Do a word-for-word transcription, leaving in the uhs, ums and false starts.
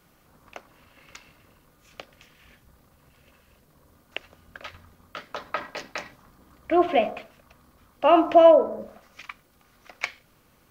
Ruflet. Pompo.